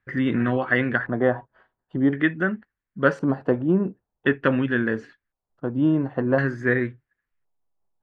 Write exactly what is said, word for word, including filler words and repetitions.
لي إن هو هينجح نجاح كبير جدا، بس محتاجين التمويل اللازم. فدي نحلها إزاي؟